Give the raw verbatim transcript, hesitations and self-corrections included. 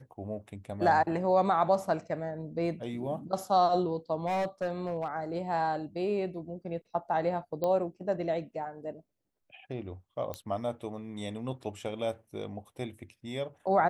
وممكن لا، كمان. اللي هو مع بصل كمان، بيض، ايوه. بصل وطماطم وعليها البيض، وممكن يتحط عليها خضار وكده، دي العجة عندنا. حلو، خلاص معناته من يعني بنطلب شغلات مختلفة كثير. وعلى